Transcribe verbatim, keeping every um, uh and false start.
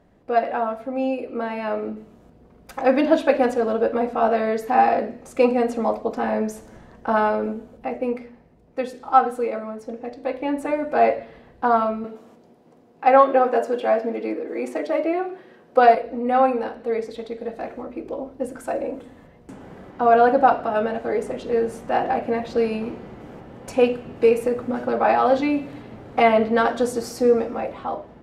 But uh, for me, my um, I've been touched by cancer a little bit. My father's had skin cancer multiple times. Um, I think there's obviously everyone's been affected by cancer, but um, I don't know if that's what drives me to do the research I do, but knowing that the research I do could affect more people is exciting. Uh, what I like about biomedical research is that I can actually take basic molecular biology and not just assume it might help.